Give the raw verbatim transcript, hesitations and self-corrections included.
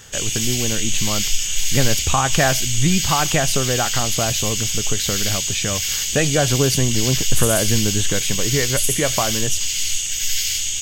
with a new winner each month. Again, that's podcast, thepodcastsurvey.com slash Logan for the quick survey to help the show. Thank you guys for listening. The link for that is in the description. But if you have, if you have five minutes,